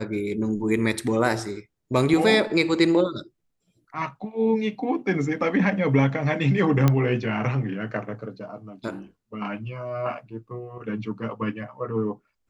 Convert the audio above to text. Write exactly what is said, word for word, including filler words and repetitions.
lagi nungguin match bola sih. Bang Juve Oh, ngikutin bola nggak? aku ngikutin sih, tapi hanya belakangan ini udah mulai jarang ya karena kerjaan lagi Nggak. banyak gitu dan juga banyak, waduh,